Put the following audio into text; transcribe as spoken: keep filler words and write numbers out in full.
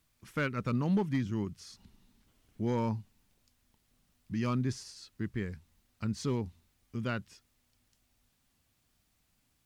felt that a number of these roads were beyond this repair, and so that